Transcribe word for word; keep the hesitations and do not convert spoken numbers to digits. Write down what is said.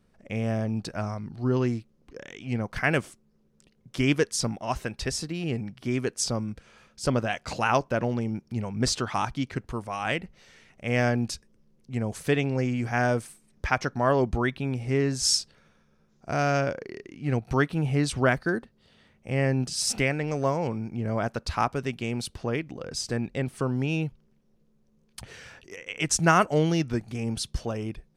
and um, really, you know, kind of gave it some authenticity and gave it some some of that clout that only, you know, Mister Hockey could provide. And, you know, fittingly, you have Patrick Marleau breaking his, uh, you know, breaking his record and standing alone, you know, at the top of the games played list. And and for me, it's not only the games played